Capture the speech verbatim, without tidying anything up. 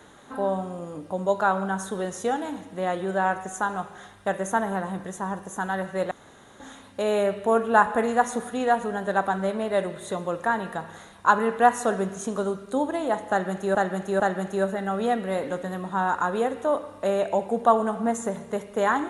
Con, convoca unas subvenciones de ayuda a artesanos y artesanas y a las empresas artesanales de la, eh, por las pérdidas sufridas durante la pandemia y la erupción volcánica. Abre el plazo el veinticinco de octubre y hasta el veintidós, el veintidós, el veintidós de noviembre lo tendremos a, abierto. Eh, ocupa unos meses de este año.